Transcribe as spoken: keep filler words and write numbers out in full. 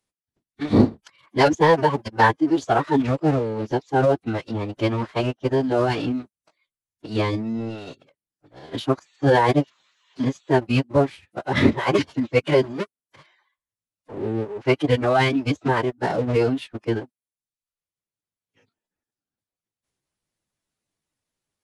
لأ بس أنا باعت باعتبر صراحة الجوكر وزاب ثروت ما يعني كانوا حاجة كده اللي هو إيه، يعني شخص عارف لسه بيكبر عارف الفكرة دي، وفاكر إن هو يعني بيسمع راب بقى وهيوش وكده.